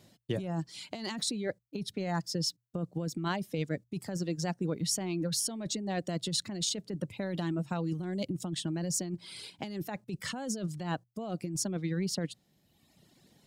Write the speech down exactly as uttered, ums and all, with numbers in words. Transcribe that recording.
Yeah. Yeah. And actually your H B A Access book was my favorite because of exactly what you're saying. There was so much in there that just kind of shifted the paradigm of how we learn it in functional medicine. And in fact, because of that book and some of your research,